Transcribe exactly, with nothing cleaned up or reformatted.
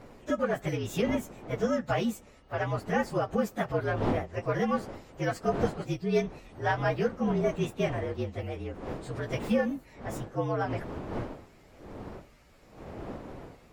por las televisiones de todo el país para mostrar su apuesta por la unidad. Recordemos que los coptos constituyen la mayor comunidad cristiana de Oriente Medio. Su protección, así como la mejor...